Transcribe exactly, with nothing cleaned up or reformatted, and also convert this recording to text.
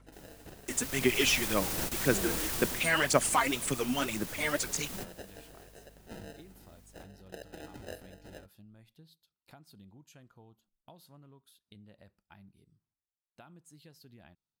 It's a bigger issue though, because the, the parents are fighting for the money. The parents are taking. Ebenfalls eine Säule drei a mit Franklin öffnen möchtest, kannst du den Gutscheincode Auswanderlux in der App eingeben. Damit sicherst du dir ein